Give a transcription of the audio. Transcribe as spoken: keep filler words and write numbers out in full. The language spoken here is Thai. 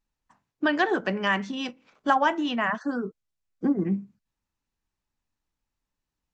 มันก็ถือเป็นงานที่เราว่าดีนะคือ อืม